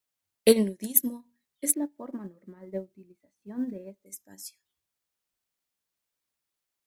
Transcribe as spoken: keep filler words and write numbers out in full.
El nudismo es la forma normal de utilización de este espacio.